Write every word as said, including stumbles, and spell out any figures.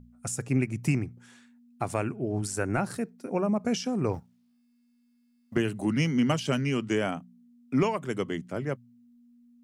עסקים לגיטימיים. אבל הוא זנח את עולם הפשע? לא. בארגונים, ממה שאני יודע, לא רק לגבי איטליה,